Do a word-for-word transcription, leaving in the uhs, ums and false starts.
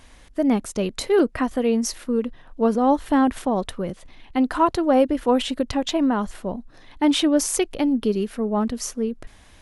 The next day, too, Catherine's food was all found fault with, and caught away before she could touch a mouthful, and she was sick and giddy for want of sleep.